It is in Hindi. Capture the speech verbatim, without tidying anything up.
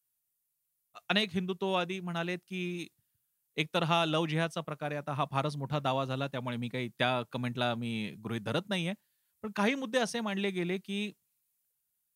अनेक हिंदुत्ववादी म्हणालेत, की एकतर हा लव्ह जिहादचा प्रकार आहे. आता हा फारच मोठा दावा झाला, त्यामुळे मी काही त्या कमेंटला मी गृहीत धरत नाहीये. पण काही मुद्दे असे मांडले गेले, की